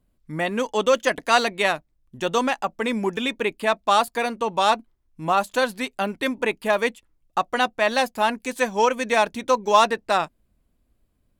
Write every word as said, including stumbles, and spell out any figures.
ਮੈਨੂੰ ਉਦੋਂ ਝਟਕਾ ਲੱਗਿਆ ਜਦੋਂ ਮੈਂ ਆਪਣੀ ਮੁੱਢਲੀ ਪ੍ਰੀਖਿਆ ਪਾਸ ਕਰਨ ਤੋਂ ਬਾਅਦ ਮਾਸਟਰਜ਼ ਦੀ ਅੰਤਿਮ ਪ੍ਰੀਖਿਆ ਵਿੱਚ ਆਪਣਾ ਪਹਿਲਾ ਸਥਾਨ ਕਿਸੇ ਹੋਰ ਵਿਦਿਆਰਥੀ ਤੋਂ ਗੁਆ ਦਿੱਤਾ।